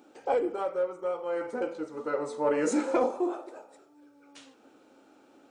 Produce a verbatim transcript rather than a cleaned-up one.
I did not, that was not my intentions, but that was funny as hell.